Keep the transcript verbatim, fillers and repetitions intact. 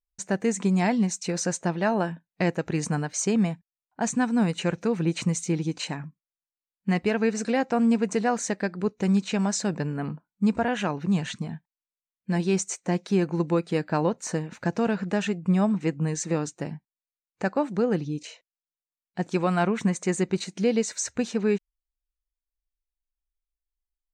простоты с гениальностью составляла, это признано всеми, основную черту в личности Ильича. На первый взгляд он не выделялся как будто ничем особенным, не поражал внешне. Но есть такие глубокие колодцы, в которых даже днем видны звезды. Таков был Ильич. От его наружности запечатлелись вспыхивающие